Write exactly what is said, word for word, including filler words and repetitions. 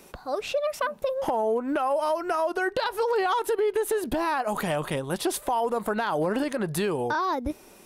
potion or something? Oh no, oh no, they're definitely out to me. This is bad. Okay, okay, let's just follow them for now. What are they gonna do? Oh, this